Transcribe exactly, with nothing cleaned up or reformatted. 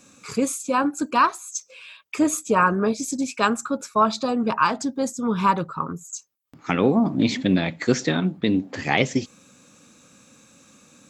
Christian zu Gast. Christian, möchtest du dich ganz kurz vorstellen, wie alt du bist und woher du kommst? Hallo, ich bin der Christian, bin dreißig